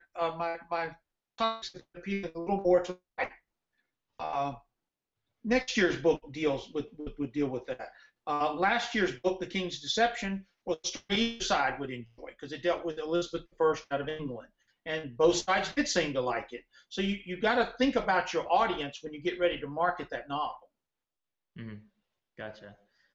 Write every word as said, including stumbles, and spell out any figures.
uh, my my talks is going to be a little more to uh, next year's book deals with would, would deal with that. Uh, last year's book, The King's Deception, was a story either side would enjoy because it dealt with Elizabeth the First out of England, and both sides did seem to like it. So you you got to think about your audience when you get ready to market that novel. Mm-hmm. Gotcha.